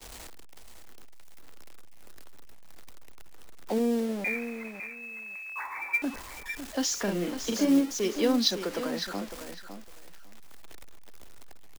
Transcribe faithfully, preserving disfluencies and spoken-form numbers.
おー、確かにいちにちよんしょくとかですか？